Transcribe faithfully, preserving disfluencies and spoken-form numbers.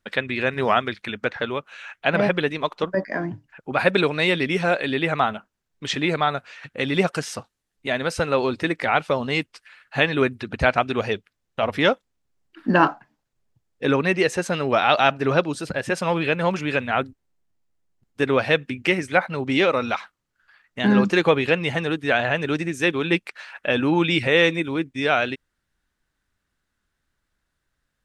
كان بيغني وعامل كليبات حلوه. انا ايوه، بحب القديم اكتر. بحبك قوي. وبحب الاغنيه اللي ليها اللي ليها معنى، مش اللي ليها معنى، اللي ليها قصه. يعني مثلا لو قلت لك عارفه اغنيه هاني الود بتاعت عبد الوهاب، تعرفيها؟ لا. الاغنيه دي اساسا هو ع- عبد الوهاب أساس- اساسا هو بيغني، هو مش بيغني. عبد الوهاب بيجهز لحن وبيقرا اللحن. يعني لو امم. قلت لك هو بيغني هاني الود، هاني الود دي ازاي، بيقول لك قالوا لي هاني الود عليك.